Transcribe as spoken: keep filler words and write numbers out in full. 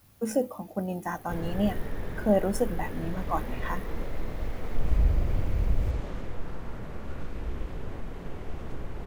รู้สึกของคุณนินจาตอนนี้เนี่ย เคยรู้สึกแบบนี้มาก่อนไหมคะ?